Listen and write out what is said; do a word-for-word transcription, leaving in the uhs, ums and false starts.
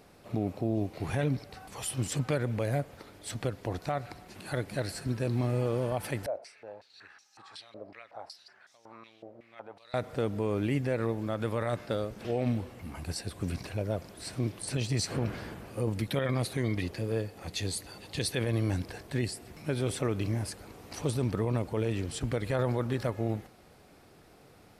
Cu, cu helm. A fost un super băiat, super portar. Chiar, chiar suntem uh, afectați de ce s-a întâmplat astăzi. Un, un adevărat bă, lider, un adevărat om. Nu mai găsesc cuvintele, dar să, să știți că uh, victoria noastră e umbrită de acest, acest eveniment. Trist. Dumnezeu să-l odihnească. Am fost împreună colegi, super. Chiar am vorbit acum